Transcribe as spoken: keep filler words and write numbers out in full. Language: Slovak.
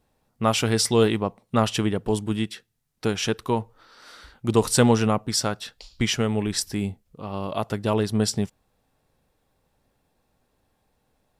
Naše heslo je iba navštíviť a pozbudiť. To je všetko. Kto chce, môže napísať, píšeme mu listy a, a tak ďalej. Sme s ním